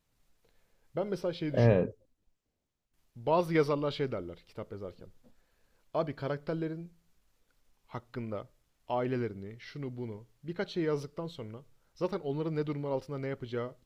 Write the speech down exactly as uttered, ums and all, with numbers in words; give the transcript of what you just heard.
Ben mesela şeyi düşünüyorum. Evet. Bazı yazarlar şey derler kitap yazarken. Abi karakterlerin hakkında ailelerini, şunu bunu birkaç şey yazdıktan sonra zaten onların ne durumlar altında ne yapacağı